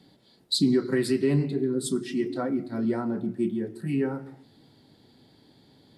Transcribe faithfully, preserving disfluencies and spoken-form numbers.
Signor Presidente della Società Italiana di Pediatria,